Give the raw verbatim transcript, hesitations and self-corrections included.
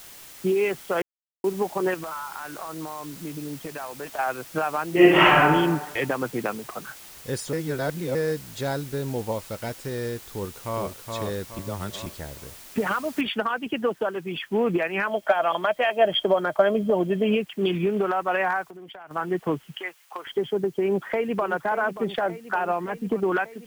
یه اسرائیل بکنه و الان ما می‌بینیم که روابط در روند ترمیم ادامه پیدا می‌کنه. اسرائیل قبل جلب موافقت ترک‌ها چه پیشنهاد چی کرده؟ همون پیشنهادی که دو سال پیش بود، یعنی همون غرامت اگر اشتباه نکنم میشه حدود یک میلیون دلار برای هر کدوم شهروند ترکی که کشته شده که این خیلی بالاتر از غرامتی که دولت